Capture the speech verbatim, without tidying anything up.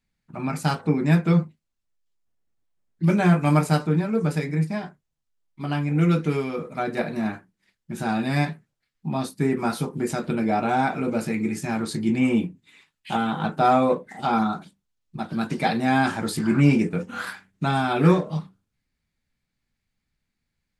Nomor satunya tuh, benar, nomor satunya lu bahasa Inggrisnya menangin dulu tuh rajanya. Misalnya, mesti masuk di satu negara, lu bahasa Inggrisnya harus segini. Uh, atau uh, matematikanya harus segini gitu. Nah, lu